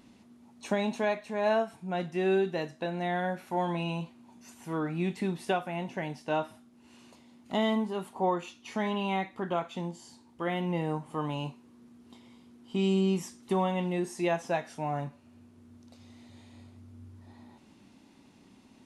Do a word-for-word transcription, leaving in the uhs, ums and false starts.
Train Track Trev, my dude that's been there for me for YouTube stuff and train stuff. And of course, Trainiac Productions, brand new for me. He's doing a new C S X line.